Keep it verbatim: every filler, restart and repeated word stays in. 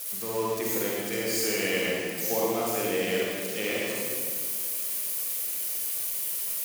dos diferentes eh, formas de leer. Eh,